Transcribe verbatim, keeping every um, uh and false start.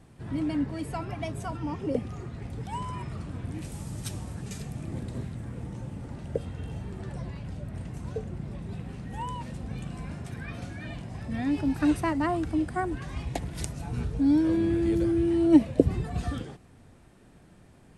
นี่มันกุยส้มไม่ได้ส้มมองเนี่ยนะคำคำซาได้คำคำ